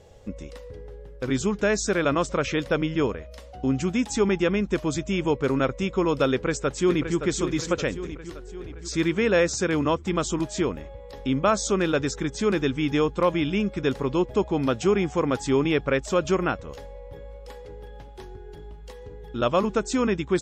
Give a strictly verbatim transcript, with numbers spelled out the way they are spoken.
Risulta essere la nostra scelta migliore. Un giudizio mediamente positivo per un articolo dalle prestazioni più che soddisfacenti. Si rivela essere un'ottima soluzione. In basso nella descrizione del video trovi il link del prodotto con maggiori informazioni e prezzo aggiornato. La valutazione di questo